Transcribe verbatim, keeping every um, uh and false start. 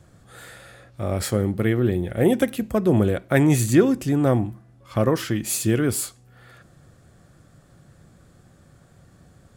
о своем проявлении. Они таки подумали, а не сделать ли нам хороший сервис